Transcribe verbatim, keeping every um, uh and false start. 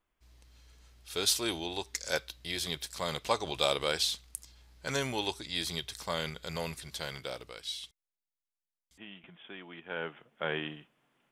Firstly, we'll look at using it to clone a pluggable database, and then we'll look at using it to clone a non-container database. Here you can see we have a